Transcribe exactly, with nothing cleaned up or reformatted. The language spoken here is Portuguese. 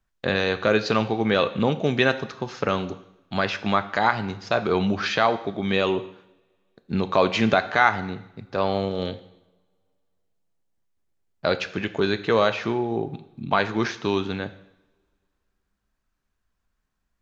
É, eu quero adicionar um cogumelo. Não combina tanto com frango, mas com uma carne, sabe? Eu murchar o cogumelo no caldinho da carne. Então, é o tipo de coisa que eu acho mais gostoso, né?